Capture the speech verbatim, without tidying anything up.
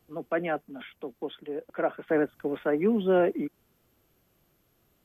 Ну, понятно, что после краха Советского Союза и